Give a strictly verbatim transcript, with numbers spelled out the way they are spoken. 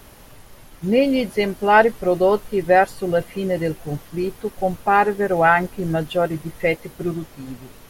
Negli esemplari prodotti verso la fine del conflitto comparvero anche i maggiori difetti produttivi.